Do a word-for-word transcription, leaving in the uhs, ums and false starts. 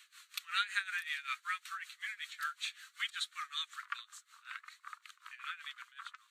when I had a uh, Brown Prairie Community Church, we just put an offering box in the back. And I didn't even mention all